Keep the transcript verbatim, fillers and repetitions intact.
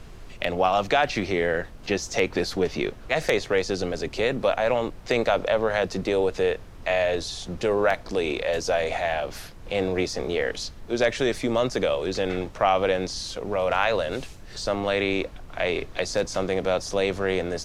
And while I've got you here, just take this with you. I faced racism as a kid, but I don't think I've ever had to deal with it as directly as I have in recent years. It was actually a few months ago. It was in Providence, Rhode Island. Some lady, I, I said something about slavery, and this